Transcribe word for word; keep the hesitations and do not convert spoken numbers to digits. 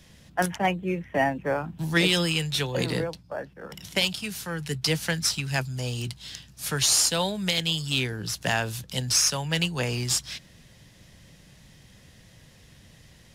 And thank you, Sandra. Really it's enjoyed it. A real pleasure. Thank you for the difference you have made for so many years, Bev, in so many ways.